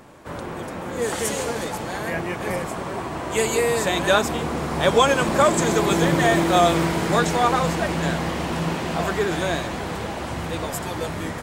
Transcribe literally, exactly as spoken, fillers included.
Yeah, yeah. Sandusky. And one of them coaches that was in that uh, works for Ohio State now. I forget his name. They gonna still let him be.